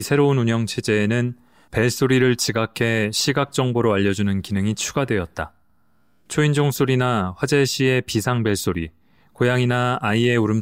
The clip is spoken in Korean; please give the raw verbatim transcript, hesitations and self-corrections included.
새로운 운영 체제에는 벨소리를 지각해 시각 정보로 알려주는 기능이 추가되었다. 초인종 소리나 화재 시의 비상 벨소리, 고양이나 아이의 울음소리